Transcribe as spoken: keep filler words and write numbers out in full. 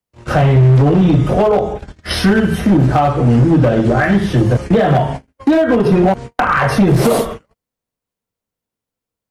很容易脱落，失去它总域的原始的面貌。第二种情况，大气色。